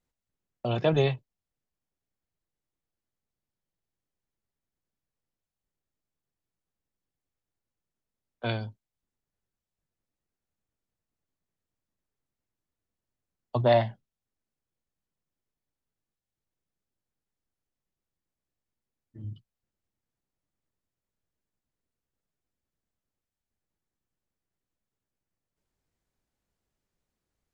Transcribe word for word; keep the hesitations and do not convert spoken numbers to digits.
Ờ, tiếp đi. Ờ, ok. Ừ.